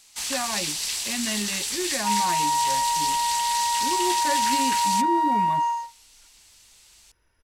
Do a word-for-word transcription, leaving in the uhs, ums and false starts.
sai enelle ylänaiselle ulkasi juumas.